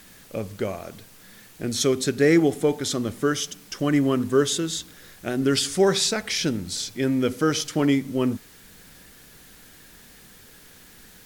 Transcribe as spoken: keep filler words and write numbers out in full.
of God. And so today we'll focus on the first twenty-one verses. And there's four sections in the first twenty-one.